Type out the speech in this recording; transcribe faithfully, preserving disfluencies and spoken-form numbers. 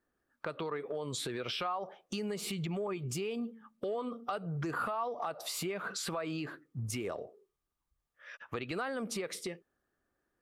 который он совершал, и на седьмой день он отдыхал от всех своих дел». В оригинальном тексте